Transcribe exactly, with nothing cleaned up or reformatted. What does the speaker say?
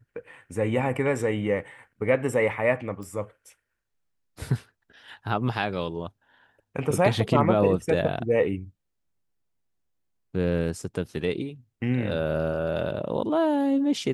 زيها كده زي، بجد زي حياتنا بالظبط. اهم حاجه والله. انت صحيح كنت والكشاكيل بقى عملت ايه في ستة وبتاع. ابتدائي؟ في ستة ابتدائي. امم. أه والله مشيت